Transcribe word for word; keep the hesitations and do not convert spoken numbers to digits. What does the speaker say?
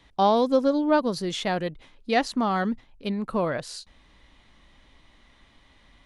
All the little Ruggleses shouted, "Yes, marm," in chorus.